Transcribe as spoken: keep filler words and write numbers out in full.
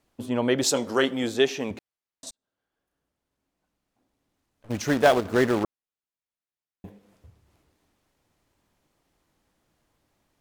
you know, maybe some great musician comes. We treat that with greater